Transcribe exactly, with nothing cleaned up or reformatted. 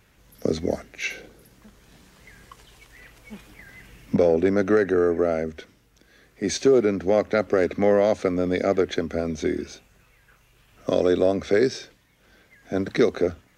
was watch. Baldy McGregor arrived. He stood and walked upright more often than the other chimpanzees. Ollie Longface and Gilka